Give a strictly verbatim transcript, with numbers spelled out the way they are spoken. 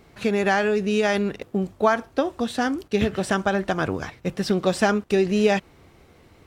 generar hoy día en un cuarto COSAM, que es el COSAM para el Tamarugal. Este es un COSAM que hoy día